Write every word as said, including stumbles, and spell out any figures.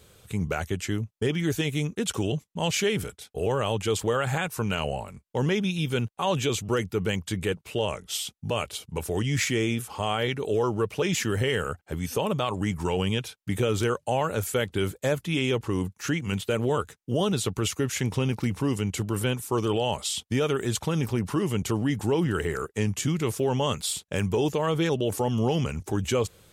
looking back at you? Maybe you're thinking, it's cool, I'll shave it, or I'll just wear a hat from now on, or maybe even, I'll just break the bank to get plugs. But before you shave, hide, or replace your hair, have you thought about regrowing it? Because there are effective F D A-approved treatments that work. One is a prescription clinically proven to prevent further loss. The other is clinically proven to regrow your hair in two to four months, and both are available from Roman for just